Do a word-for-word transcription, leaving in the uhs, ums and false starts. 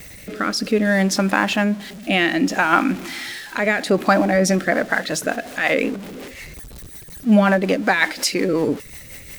prosecutor in some fashion, and um, I got to a point when I was in private practice that I wanted to get back to